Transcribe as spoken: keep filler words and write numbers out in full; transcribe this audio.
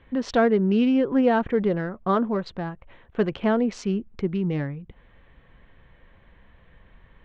to start immediately after dinner on horseback for the county seat to be married.